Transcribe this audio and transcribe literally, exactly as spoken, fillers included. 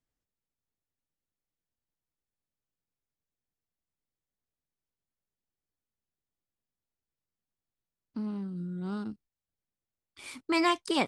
อืมไม่น่าเกลียด